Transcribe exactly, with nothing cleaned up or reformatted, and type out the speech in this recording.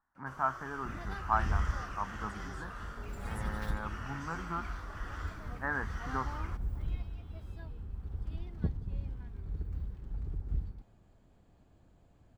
mesafeler uçuyor. Tayland, Abu Dhabi gibi. Ee, bunları gör. Evet, pilot.